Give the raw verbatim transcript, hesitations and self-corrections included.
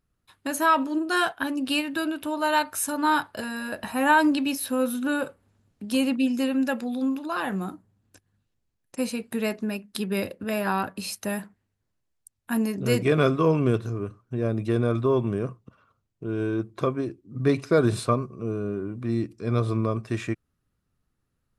Mesela bunda hani geri dönüt olarak sana e, herhangi bir sözlü geri bildirimde bulundular mı? Teşekkür etmek gibi veya işte hani Ya de genelde olmuyor tabii. Yani genelde olmuyor. Ee, tabii bekler insan, ee, bir en azından teşekkür